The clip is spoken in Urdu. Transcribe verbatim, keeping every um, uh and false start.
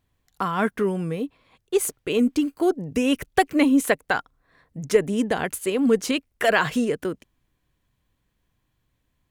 آرٹ روم میں اس پینٹنگ کو دیکھ تک نہیں سکتا۔ جدید آرٹ سے مجھے کراہیت ہوتی۔